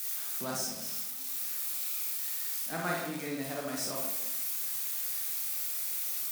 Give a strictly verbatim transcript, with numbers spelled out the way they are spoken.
blessings. I might be getting ahead of myself.